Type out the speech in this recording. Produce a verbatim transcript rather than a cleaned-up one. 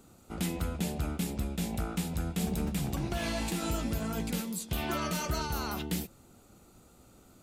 American Americans, rah, rah, rah.